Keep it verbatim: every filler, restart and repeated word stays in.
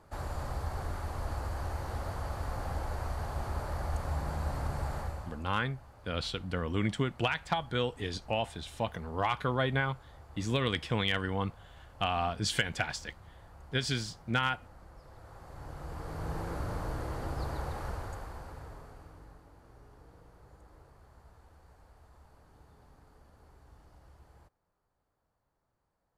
Number nine. Uh, so they're alluding to it. Blacktop Bill is off his fucking rocker right now. He's literally killing everyone. Uh, this is fantastic. This is not...